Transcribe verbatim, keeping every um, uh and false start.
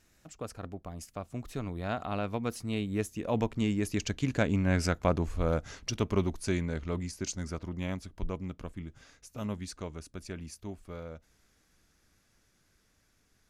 na przykład Skarbu Państwa funkcjonuje, ale wobec niej jest, obok niej jest jeszcze kilka innych zakładów, czy to produkcyjnych, logistycznych, zatrudniających podobny profil stanowiskowy specjalistów.